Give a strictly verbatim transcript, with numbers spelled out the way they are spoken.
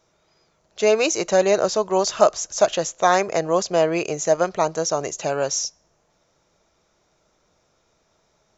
Jamie's Italian also grows herbs such as thyme and rosemary in seven planters on its terrace.